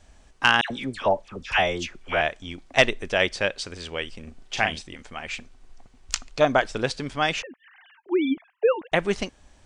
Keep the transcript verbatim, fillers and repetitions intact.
And you've got the page where you edit the data, so this is where you can change the information. Going back to the list information, we build everything